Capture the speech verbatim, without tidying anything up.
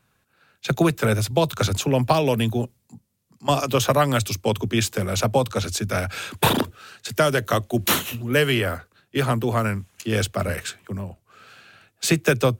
Sä kuvittelet, että sä potkaset, sulla on pallo niin kuin tuossa rangaistuspotkupisteellä ja sä potkaset sitä ja pff, se täytekakku pff, leviää ihan tuhannen jeespäreiksi, you know. Sitten tot,